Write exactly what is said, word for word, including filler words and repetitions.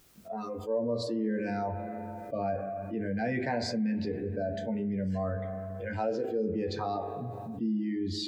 um, for almost a year now, but, you know, now you kind of cement it with that twenty meter mark. You know, how does it feel to be atop B U's